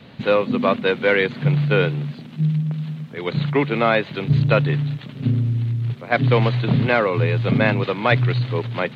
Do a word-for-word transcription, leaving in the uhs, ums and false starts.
themselves about their various concerns. They were scrutinized and studied, perhaps almost as narrowly as a man with a microscope might